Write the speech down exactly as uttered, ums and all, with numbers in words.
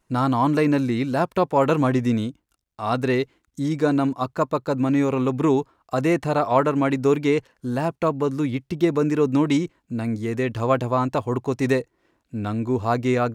ನಾನ್ ಆನ್ಲೈನಲ್ಲಿ laptop order ಮಾಡಿದೀನಿ, ಆದ್ರೆ ಈಗ ನಮ್ ಅಕ್ಕಪಕ್ಕದ್ ಮನೆಯೋರಲ್ಲೊಬ್ರು ಅದೇ ಥರ ಆರ್ಡರ್ ಮಾಡಿದ್ದೋರ್ಗೆ ಲ್ಯಾಪ್ಟಾಪ್ ಬದ್ಲು ಇಟ್ಟಿಗೆ ಬಂದಿರೋದ್ ನೋಡಿ ನಂಗ್ ಎದೆ ಢವಢವ ಅಂತ ಹೊಡ್ಕೊತಿದೆ. ನಂಗೂ ಹಾಗೇ ಆಗ್